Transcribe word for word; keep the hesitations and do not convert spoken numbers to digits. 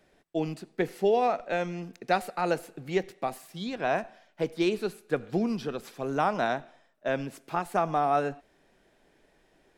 Und bevor ähm, das alles wird passieren, hat Jesus den Wunsch oder das Verlangen, ähm, das Passamahl